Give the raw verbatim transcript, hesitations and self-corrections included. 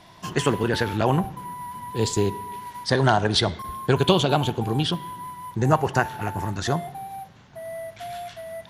Esto lo podría hacer la ONU, este, se haga una revisión, pero que todos hagamos el compromiso de no apostar a la confrontación,